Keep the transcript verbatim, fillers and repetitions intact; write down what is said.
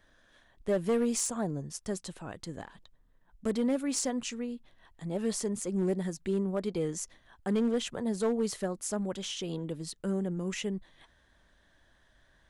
Their very silence testified to that. But in every century, and ever since England has been what it is, an Englishman has always felt somewhat ashamed of his own emotion